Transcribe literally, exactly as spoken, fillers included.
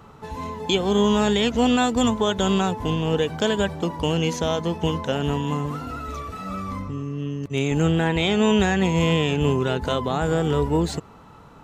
ఎవరు నా లేకున్నా గుణపాఠం నాకున్న రెక్కలు కట్టుకొని సాదుకుంటానమ్మా. నేనున్నా నేనున్నానే నూరక బాధల్లో కూసు